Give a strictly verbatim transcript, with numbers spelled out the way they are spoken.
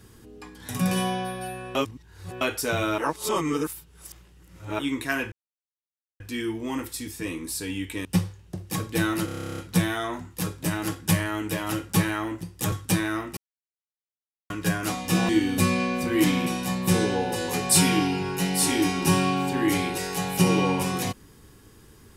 Uh, but uh, some uh, you can kind of do one of two things. So you can up, down, up, down, up, down, up, down, down, up, down, up, down, down, down, up, two, three, four, two, two, three, four.